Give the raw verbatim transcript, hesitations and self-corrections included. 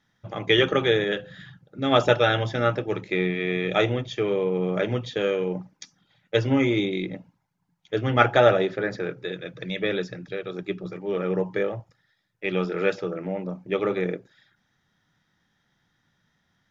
Aunque yo creo que no va a ser tan emocionante porque hay mucho, hay mucho, es muy, es muy marcada la diferencia de, de- de- de niveles entre los equipos del fútbol europeo y los del resto del mundo. Yo creo que